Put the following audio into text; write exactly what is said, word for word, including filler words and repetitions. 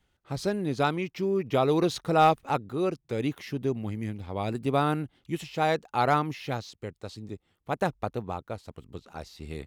حسن نظامی چھُ جالورَس خٕلاف اکھ غٲر تٲریخ شُدٕ مُہِمہِ ہُنٛد حوالہٕ دِوان، یوٚس شایَد آرام شاہَس پٮ۪ٹھ تَسٕنٛدِ فتح پتہٕ واقعہ سپٕزمٕژ آسہِ ہے۔